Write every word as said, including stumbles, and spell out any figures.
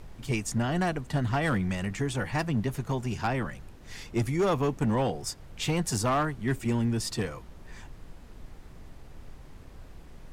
indicates nine out of ten hiring managers are having difficulty hiring. If you have open roles, chances are you're feeling this too.